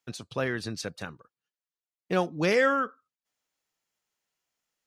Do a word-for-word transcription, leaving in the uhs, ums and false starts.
of players in September. You know, where